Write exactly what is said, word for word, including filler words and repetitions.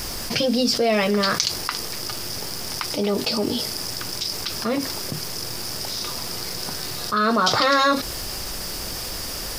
Pinky swear I'm not. And don't kill me. I'm, I'm a pal.